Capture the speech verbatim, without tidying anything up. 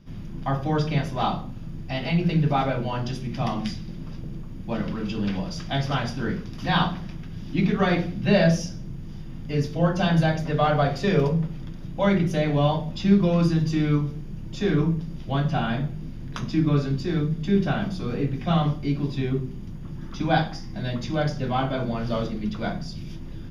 our fours cancel out. And anything divided by one just becomes what it originally was, x minus three. Now, you could write this is four times x divided by two, or you could say, well, two goes into two one time, and two goes into two times. So it becomes equal to two x. And then two x divided by one is always going to be two x.